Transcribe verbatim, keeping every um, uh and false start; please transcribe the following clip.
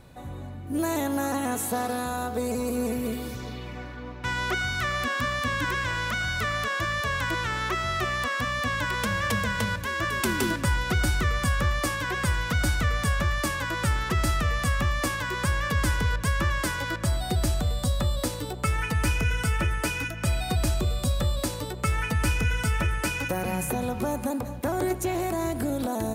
नैना शराबी दरअसल बदन और चेहरा गुलाब